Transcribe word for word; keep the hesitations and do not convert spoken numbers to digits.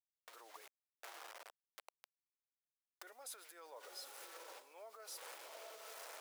draugai. Pirmasis dialogas. Nuogas